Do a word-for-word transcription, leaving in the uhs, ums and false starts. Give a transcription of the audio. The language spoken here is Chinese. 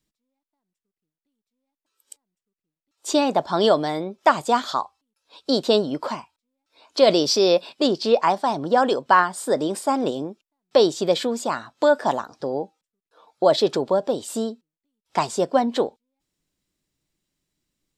亲爱的朋友们，大家好，一天愉快。这里是荔枝 F M 一六八四零三零贝西的书下播客朗读，我是主播贝西，感谢关注。